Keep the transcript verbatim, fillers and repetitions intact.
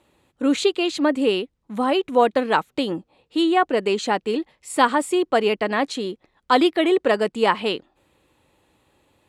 ऋषिकेशमध्ये white water rafting ही या प्रदेशातील साहसी पर्यटनाची अलीकडील प्रगती आहे.